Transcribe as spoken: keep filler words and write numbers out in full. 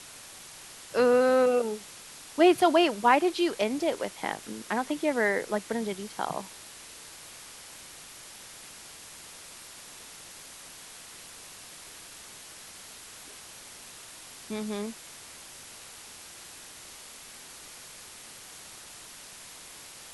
Ooh. Wait, so wait, why did you end it with him? I don't think you ever, like, went into detail. Mm-hmm.